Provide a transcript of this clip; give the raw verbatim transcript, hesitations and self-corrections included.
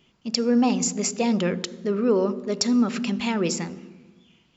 It remains the standard, the rule, the term of comparison.